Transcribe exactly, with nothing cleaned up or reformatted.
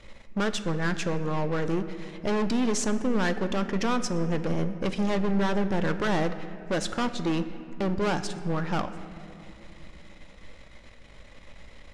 Much more natural than Allworthy, and indeed is something like what Doctor Johnson would have been if he had been rather better bred, less crotchety, and blessed with more health.